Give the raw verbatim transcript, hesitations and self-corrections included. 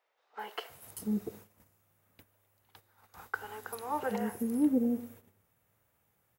Like, mm-hmm. I'm gonna come over there. Come over there.